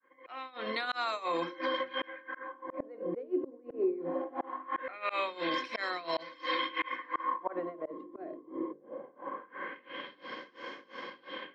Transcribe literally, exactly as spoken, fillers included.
Oh no. Because if they believe, oh, Carol, what an image, but